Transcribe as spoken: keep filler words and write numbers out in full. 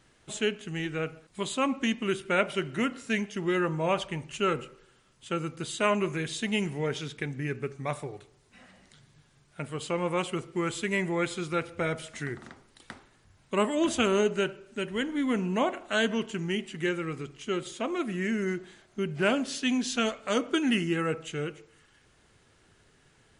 said to me that for some people it's perhaps a good thing to wear a mask in church so that the sound of their singing voices can be a bit muffled. And for some of us with poor singing voices, that's perhaps true. But I've also heard that, that when we were not able to meet together at the church, some of you who don't sing so openly here at church